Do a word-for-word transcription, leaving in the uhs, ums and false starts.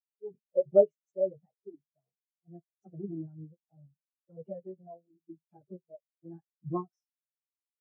it, it breaks stereotypes too. So, and that's something we do around music. Um, so the characters, you know, we, we try to push that we're not drunks